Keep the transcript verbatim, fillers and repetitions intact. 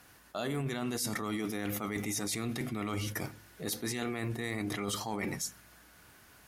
Hay un gran desarrollo de alfabetización tecnológica, especialmente entre los jóvenes.